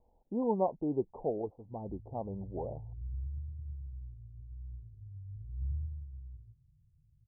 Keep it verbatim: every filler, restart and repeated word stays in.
You will not be the cause of my becoming worse.